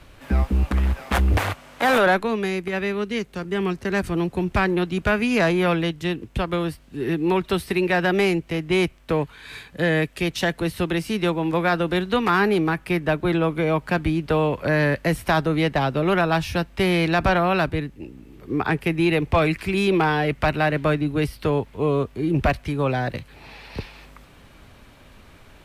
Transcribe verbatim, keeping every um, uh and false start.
E allora, come vi avevo detto, abbiamo al telefono un compagno di Pavia. Io ho legge, proprio eh, molto stringatamente detto eh, che c'è questo presidio convocato per domani, ma che da quello che ho capito eh, è stato vietato. Allora lascio a te la parola per anche dire un po' il clima e parlare poi di questo eh, in particolare.